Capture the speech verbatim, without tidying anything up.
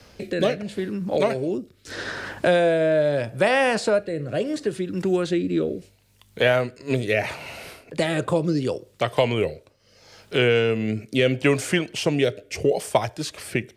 den anden film overhovedet. Øh, hvad er så den ringeste film, du har set i år? Ja, ja. Der er kommet i år. Der er kommet i år. Øhm, jamen, det er jo en film, som jeg tror faktisk fik